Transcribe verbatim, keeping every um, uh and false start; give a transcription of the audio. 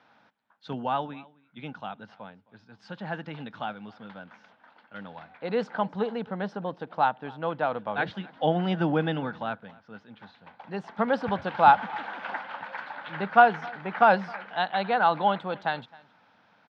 So while we, you can clap, that's fine. There's, there's such a hesitation to clap at Muslim events. I don't know why. It is completely permissible to clap. There's no doubt about Actually, it. Actually, only the women were clapping, so that's interesting. It's permissible to clap because, because again, I'll go into a tangent.